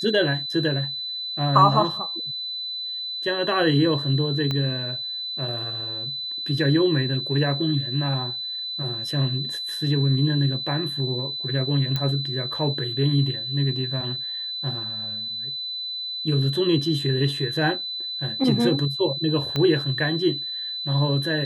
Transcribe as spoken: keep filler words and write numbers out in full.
值得来，值得来啊。好好然后好。加拿大也有很多这个呃比较优美的国家公园呐、啊，像世界闻名的那个班夫国家公园，它是比较靠北边一点，那个地方啊、有着终年积雪的雪山，啊、景色嗯哼。不错，那个湖也很干净，然后在